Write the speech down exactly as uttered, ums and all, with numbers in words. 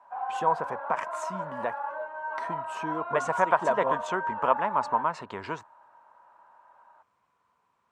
Ça fait partie de la culture. Mais ça fait partie là-bas. de la culture. Puis le problème en ce moment, c'est qu'il y a juste